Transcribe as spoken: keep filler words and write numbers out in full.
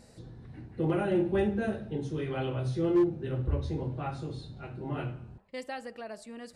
tomarán en cuenta en su evaluación de los próximos pasos a tomar. Estas declaraciones